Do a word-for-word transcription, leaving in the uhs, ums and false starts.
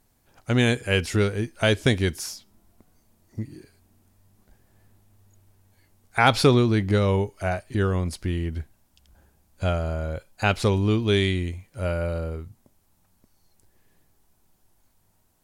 I mean, it's really, I think it's absolutely go at your own speed. Uh, absolutely, uh,